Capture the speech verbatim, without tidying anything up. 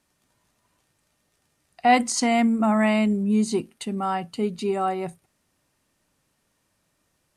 Add Sam Moran music to my T G I F